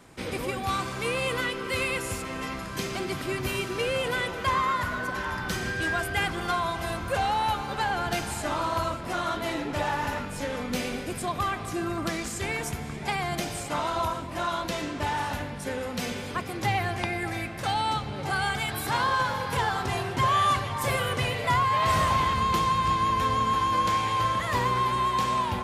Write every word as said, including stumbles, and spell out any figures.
If you want me like this, and if you need me like that, it was that long ago, but it's all coming back to me. It's so hard to resist, and it's all coming back to me. I can barely recall, but it's all coming back to me now.